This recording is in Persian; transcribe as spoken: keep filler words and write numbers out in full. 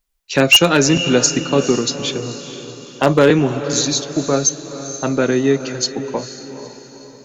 کفش‌ها از این پلاستیک‌ها درست می‌شود. هم برای محیط‌زیست خوب است، هم برای کسب و کار.